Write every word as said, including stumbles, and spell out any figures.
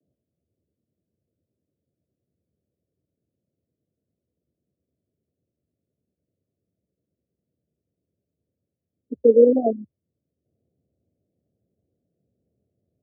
Isso é verdade.